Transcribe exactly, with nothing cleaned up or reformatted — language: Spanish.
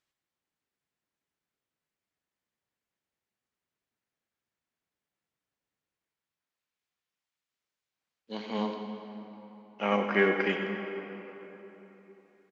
Ujú. Ah, okey, okey.